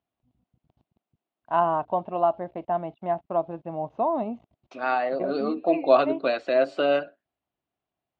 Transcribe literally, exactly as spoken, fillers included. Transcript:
Ah, controlar perfeitamente minhas próprias emoções? Ah, eu, Eu eu eu diria concordo com essa. Essa